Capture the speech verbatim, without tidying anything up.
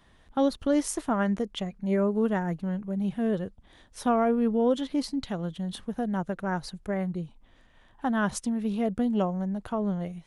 I was pleased to find that Jack knew a good argument when he heard it, so I rewarded his intelligence with another glass of brandy, and asked him if he had been long in the colony.